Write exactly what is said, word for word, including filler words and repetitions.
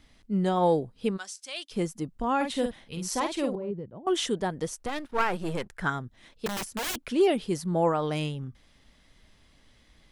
No, he must take his departure in such a way that all should understand why he had come. He must make clear his moral aim.